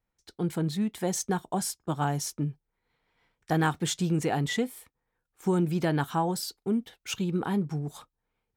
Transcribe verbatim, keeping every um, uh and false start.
und von Südwest nach Ost bereisten. Danach bestiegen sie ein Schiff, fuhren wieder nach Haus und schrieben ein Buch.